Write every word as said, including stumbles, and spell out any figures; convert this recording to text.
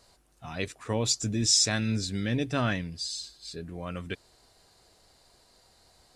"I've crossed these sands many times," said one of the